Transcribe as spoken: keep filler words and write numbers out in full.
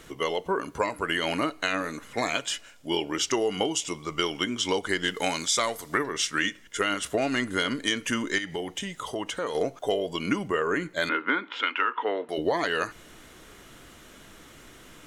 Developer and property owner Aaron Flatch will restore most of the buildings located on South River Street, transforming them into a boutique hotel called the Newberry, an event center called the Wire,